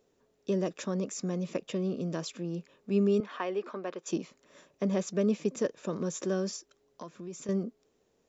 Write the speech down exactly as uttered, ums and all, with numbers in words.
electronics manufacturing industry remains highly competitive and has benefited from a slew of recent